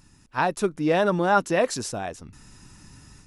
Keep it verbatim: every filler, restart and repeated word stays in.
I took the animal out to exercise him.